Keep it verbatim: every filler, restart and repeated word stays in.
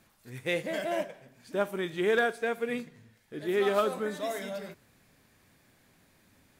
Stephanie, did you hear that, Stephanie? Did you hear your husband? Sorry,